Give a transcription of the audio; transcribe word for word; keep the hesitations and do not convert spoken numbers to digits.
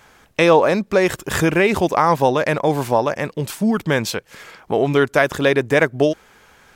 E L N pleegt geregeld aanvallen en overvallen en ontvoert mensen. Waaronder een tijd geleden Dirk Bol.